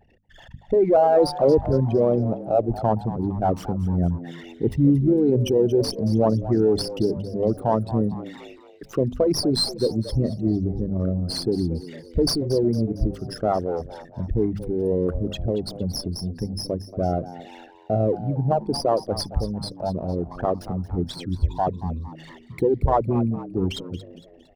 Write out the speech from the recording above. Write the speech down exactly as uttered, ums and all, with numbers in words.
Hey guys, I hope you're enjoying all the content that we have from Ram. If you really enjoy this and you want to hear us get more content from places that we can't do within our own city, places where we need to pay for travel and pay for hotel expenses and things like that, uh, you can help us out by supporting us on our crowdfunding page through Podbean. Go to Podbean, there's